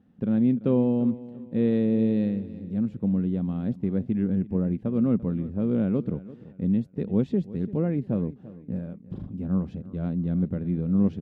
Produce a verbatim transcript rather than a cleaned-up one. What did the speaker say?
Entrenamiento, eh, ya no sé cómo le llama a este, iba a decir el polarizado, no, el polarizado era el otro. En este, o es este, el polarizado, eh, ya no lo sé, ya, ya me he perdido, no lo sé.